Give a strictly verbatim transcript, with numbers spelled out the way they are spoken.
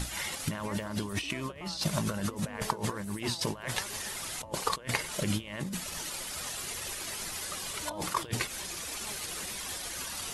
Now we're down to our shoelace. I'm going to go back over and reselect. Alt-click again. Alt-click